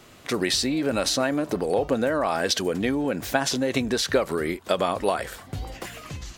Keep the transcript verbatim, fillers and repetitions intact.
to receive an assignment that will open their eyes to a new and fascinating discovery about life.